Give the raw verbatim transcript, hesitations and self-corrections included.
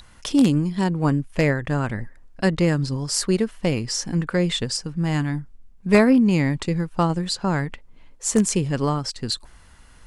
King had one fair daughter, a damsel sweet of face and gracious of manner, very near to her father's heart, since he had lost his